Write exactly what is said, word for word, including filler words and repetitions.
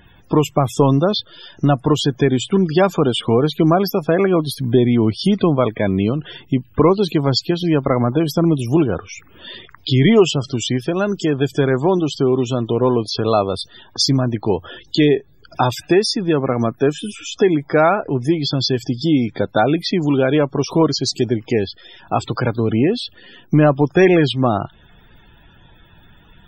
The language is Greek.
προσπαθώντας να προσετεριστούν διάφορες χώρες, και μάλιστα θα έλεγα ότι στην περιοχή των Βαλκανίων οι πρώτες και βασικές του διαπραγματεύσεις ήταν με τους Βούλγαρους. Κυρίως αυτούς ήθελαν και δευτερευόντως θεωρούσαν το ρόλο της Ελλάδας σημαντικό. Και αυτές οι διαπραγματεύσεις τους τελικά οδήγησαν σε ευτυχή κατάληξη. Η Βουλγαρία προσχώρησε στις κεντρικές αυτοκρατορίες με αποτέλεσμα